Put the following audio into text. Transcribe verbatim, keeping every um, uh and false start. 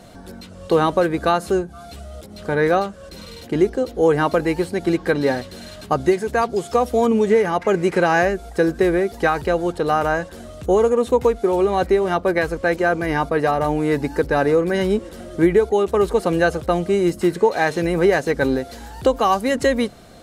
तो यहाँ पर विकास करेगा क्लिक, और यहाँ पर देखिए उसने क्लिक कर लिया है। अब देख सकते हैं आप उसका फ़ोन मुझे यहाँ पर दिख रहा है चलते हुए, क्या क्या वो चला रहा है। और अगर उसको कोई प्रॉब्लम आती है वो यहाँ पर कह सकता है कि यार मैं यहाँ पर जा रहा हूँ, ये दिक्कत आ रही है, और मैं यहीं वीडियो कॉल पर उसको समझा सकता हूँ कि इस चीज़ को ऐसे नहीं भाई ऐसे कर ले। तो काफ़ी अच्छे